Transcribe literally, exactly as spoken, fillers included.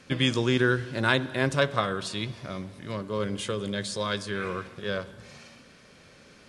To be the leader in anti-piracy. Um, you want to go ahead and show the next slides here, or yeah.